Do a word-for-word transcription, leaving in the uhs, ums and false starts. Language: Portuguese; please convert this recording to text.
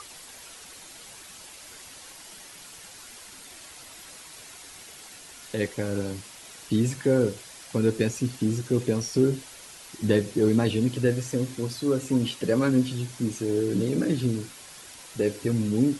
É, cara, física, quando eu penso em física, eu penso, deve, eu imagino que deve ser um curso, assim, extremamente difícil. Eu nem imagino. Deve ter muito